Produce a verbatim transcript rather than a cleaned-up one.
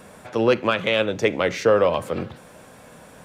to lick my hand and take my shirt off, and